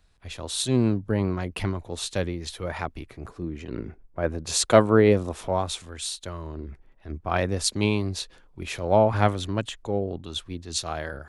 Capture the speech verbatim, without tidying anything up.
I shall soon bring my chemical studies to a happy conclusion by the discovery of the philosopher's stone, and by this means we shall all have as much gold as we desire.